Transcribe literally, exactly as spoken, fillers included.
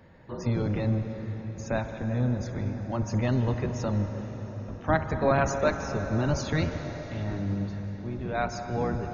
To you again this afternoon as we once again look at some practical aspects of ministry, and we do ask, Lord, that